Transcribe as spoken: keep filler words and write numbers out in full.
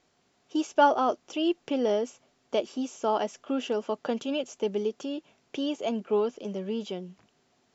he spelled out three pillars that he saw as crucial for continued stability peace and growth in the region